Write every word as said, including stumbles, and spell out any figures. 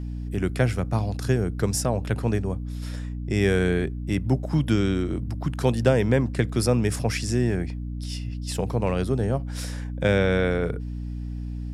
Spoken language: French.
et le cash va pas rentrer euh, comme ça en claquant des doigts. Et, euh, et beaucoup, de, beaucoup de candidats, et même quelques-uns de mes franchisés, euh, qui, qui sont encore dans le réseau d'ailleurs, euh,